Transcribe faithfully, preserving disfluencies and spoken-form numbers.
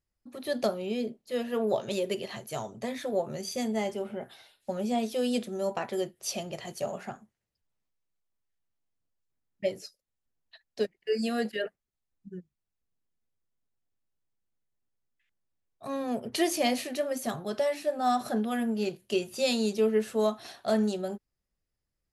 不就等于就是我们也得给他交吗？但是我们现在就是我们现在就一直没有把这个钱给他交上。没错，对，就因为觉得。嗯。嗯，之前是这么想过，但是呢，很多人给给建议，就是说，呃，你们